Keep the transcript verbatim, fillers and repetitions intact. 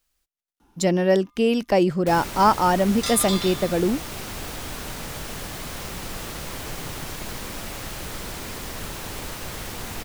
general kale ಕೈಹುರ ಆ ಆರಂಭಿಕ ಸಂಕೇತಗಳು